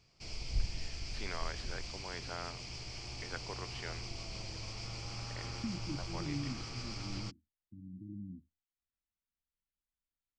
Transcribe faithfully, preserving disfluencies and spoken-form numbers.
Sí, no, a veces hay como esa, esa corrupción en la política.